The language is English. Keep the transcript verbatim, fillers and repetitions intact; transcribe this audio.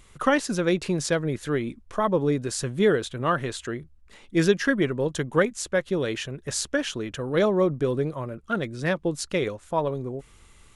The crisis of eighteen seventy-three, probably the severest in our history, is attributable to great speculation, especially to railroad building on an unexampled scale following the war.